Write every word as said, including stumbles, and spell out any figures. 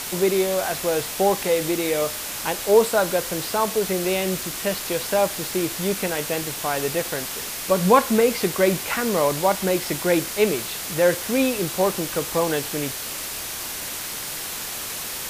video as well as four K video, and also I've got some samples in the end to test yourself to see if you can identify the differences. But what makes a great camera, or what makes a great image? There are three important components we need